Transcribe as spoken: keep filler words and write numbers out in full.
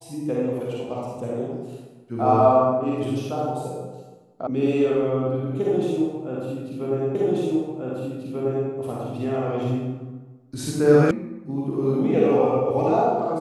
C'est italien, en fait, je suis en partie italien, Je vois. euh, et je ne suis pas français. Mais euh, de, de quelle région euh, tu, tu venais? Quelle région euh, tu, tu venais? Enfin, tu viens à l'origine? C'était à Rennes ou, Oui, euh, alors, euh, Rhône-Alpes, par